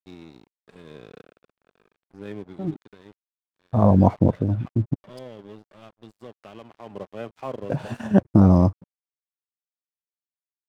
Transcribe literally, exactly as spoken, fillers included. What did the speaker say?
إمم، آآ زي ما بيقولوا كده إيه آه، محمر آه، بالض آه بالضبط، علامة حمرا فاهم، حرّص بقى. آه.